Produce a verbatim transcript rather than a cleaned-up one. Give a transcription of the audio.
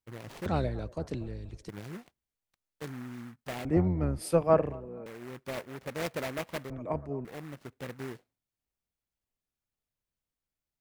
بيأثر على العلاقات ال- الاجتماعية. التعليم من الصغر وط- وطبيعة العلاقة بين الأب والأم في التربية.